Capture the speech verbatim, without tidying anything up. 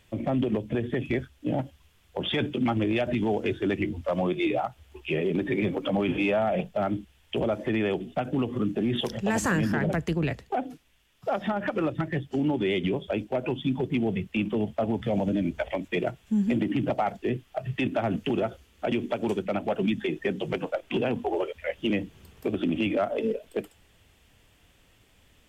avanzando en los tres ejes, ¿ya? Por cierto, el más mediático es el eje contra movilidad, porque en este eje contra movilidad están toda la serie de obstáculos fronterizos. Que la zanja en particular. La, la zanja, pero la zanja es uno de ellos. Hay cuatro o cinco tipos distintos de obstáculos que vamos a tener en esta frontera, uh-huh. en distintas partes, a distintas alturas. Hay obstáculos que están a cuatro mil seiscientos metros de altura, un poco para que se imagine lo que significa eh, hacer